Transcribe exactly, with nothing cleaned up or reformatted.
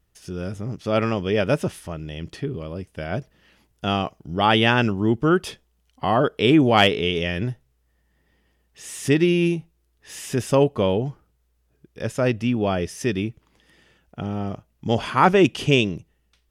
So that's so I don't know, but yeah, that's a fun name too. I like that. Uh, Ryan Rupert, R A Y A N. Sidy Cissoko, S I D Y City. Uh, Mojave King,